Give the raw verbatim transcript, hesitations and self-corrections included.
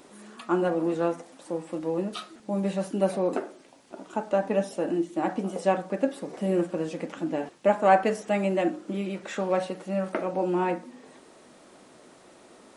анда бір өзі жаздық, сол футбол ойнап. он беш жасында сол қатты операция, аппендицит жарылып кетіп, сол тренировкада жүріп кеткенде. Бірақ та операциядан кейін екі жыл вообще тренировкаға болмайды.